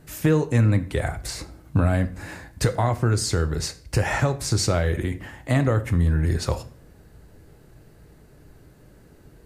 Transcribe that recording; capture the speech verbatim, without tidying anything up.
fill in the gaps, right? To offer a service, to help society and our community as a whole.